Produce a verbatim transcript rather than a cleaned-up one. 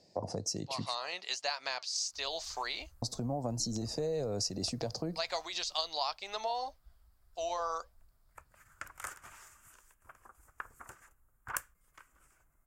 En fait, c'est tu... behind. Is that map still free? Instrument, vingt-six effets, euh, c'est des super trucs. Like, are we just unlocking them all, or